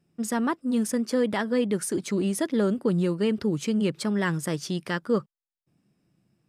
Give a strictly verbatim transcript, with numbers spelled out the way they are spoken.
Ra mắt nhưng sân chơi đã gây được sự chú ý rất lớn của nhiều game thủ chuyên nghiệp trong làng giải trí cá cược.